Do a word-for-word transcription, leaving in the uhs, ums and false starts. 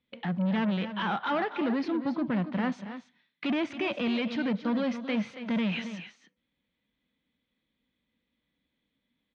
admirable. A- ahora que lo ves un poco para atrás, ¿crees que el hecho de todo este estrés